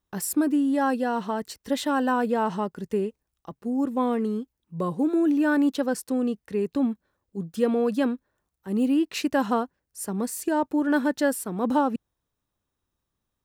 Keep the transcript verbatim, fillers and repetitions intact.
अस्मदीयायाः चित्रशालायाः कृते अपूर्वाणि बहुमूल्यानि च वस्तूनि क्रेतुम् उद्यमोऽयं अनिरीक्षितः समस्यापूर्णः च समभावि।